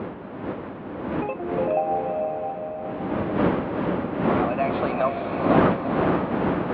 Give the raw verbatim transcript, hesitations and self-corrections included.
Well, it actually melts.